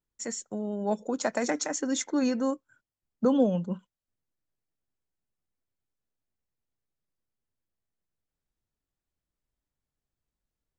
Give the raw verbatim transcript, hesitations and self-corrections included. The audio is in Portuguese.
o Orkut até já tinha sido excluído do mundo.